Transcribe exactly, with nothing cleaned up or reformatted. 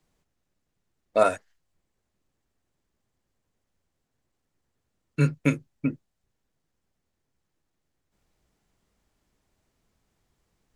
はい。うんうんうん